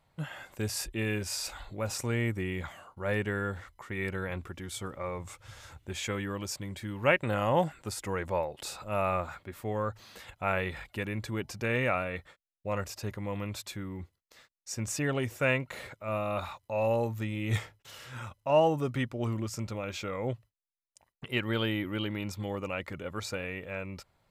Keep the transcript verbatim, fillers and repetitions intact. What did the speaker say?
This is Wesley, the writer, creator, and producer of the show you are listening to right now, The Story Vault. Uh, before I get into it today, I wanted to take a moment to sincerely thank uh, all the all the people who listen to my show. It really, really means more than I could ever say, and